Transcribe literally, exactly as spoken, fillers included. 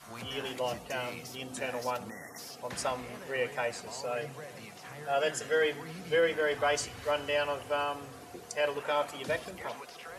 yearly like um, the internal one on some rare cases. So uh, that's a very, very, very basic rundown of um, how to look after your vacuum pump.